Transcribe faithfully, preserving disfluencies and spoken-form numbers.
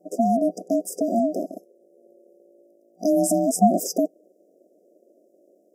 kleidet als der andere. Alle saßen auf Stock.